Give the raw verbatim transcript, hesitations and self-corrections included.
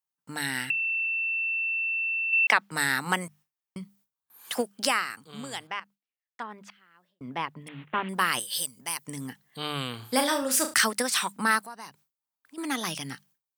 มา กลับมามัน ทุกอย่าง อืเหมือนม แบบ ตอนเช้าเห็นแบบหนึ่ง ตอนบ่ายเห็นแบบหนึ่งอะ อืม แล้วเรารู้สึก culture shock มากว่าแบบ นี่มันอะไรกันน่ะ